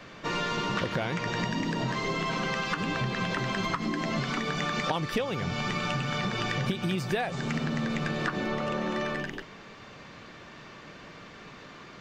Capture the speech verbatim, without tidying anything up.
Okay. I'm killing him. He, he's dead.